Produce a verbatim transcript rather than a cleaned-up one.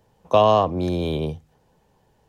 ก็มี